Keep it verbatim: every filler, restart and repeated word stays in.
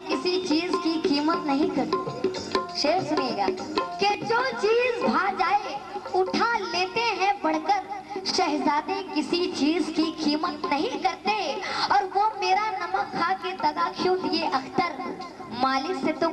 किसी चीज की कीमत नहीं करते। शेर सुनिएगा कि जो चीज भा जाए उठा लेते हैं बढ़कर, शहजादे किसी चीज की कीमत नहीं करते। और वो मेरा नमक खा के दगा क्यों दिए अख्तर, मालिक से तो